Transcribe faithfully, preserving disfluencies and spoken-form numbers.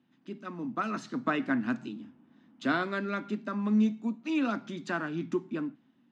kita membalas kebaikan hatinya. Janganlah kita mengikuti lagi cara hidup yang